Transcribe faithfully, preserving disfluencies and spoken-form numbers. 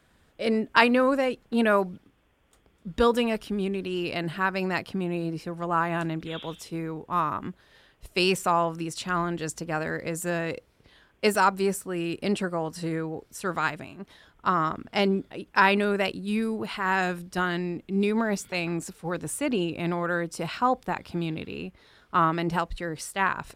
And I know that, you know, building a community and having that community to rely on and be able to um, face all of these challenges together is a is obviously integral to surviving. Um, and I know that you have done numerous things for the city in order to help that community um, and help your staff.